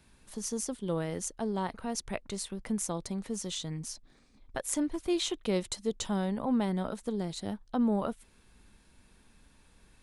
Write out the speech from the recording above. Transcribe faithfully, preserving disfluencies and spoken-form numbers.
Offices of lawyers are likewise practised with consulting physicians, but sympathy should give to the tone or manner of the latter a more